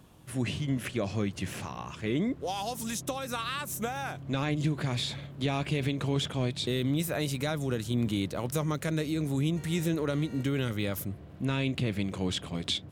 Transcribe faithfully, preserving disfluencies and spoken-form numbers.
Wohin wir heute fahren? Boah, hoffentlich Toys R Us, ne? Nein, Lukas. Ja, Kevin Großkreuz. Äh, mir ist eigentlich egal, wo das hingeht. Hauptsache, man kann da irgendwo hinpieseln oder mit einem Döner werfen. Nein, Kevin Großkreuz.